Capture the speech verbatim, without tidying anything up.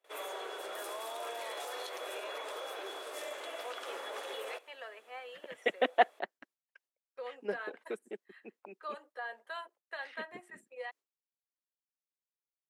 Lo dejé ahí, o sea, con, no. tantos, con tanto, tanta necesidad